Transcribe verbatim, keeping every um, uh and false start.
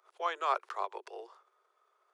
Why not probable?